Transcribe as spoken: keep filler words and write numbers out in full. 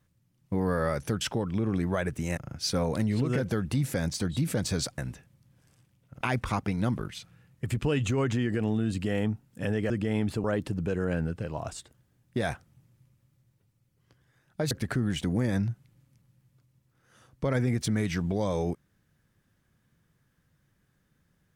Or a third scored literally right at the end. So, and you so look at their defense, their defense has end eye-popping numbers. If you play Georgia, you're going to lose a game, and they got the games right to the bitter end that they lost. Yeah. I expect the Cougars to win, but I think it's a major blow.